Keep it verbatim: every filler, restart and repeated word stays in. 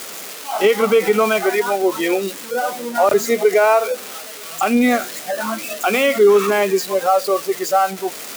एक रुपये किलो में गरीबों को गेहूँ, और इसी प्रकार अन्य अनेक योजनाएं जिसमें खास तौर से किसान को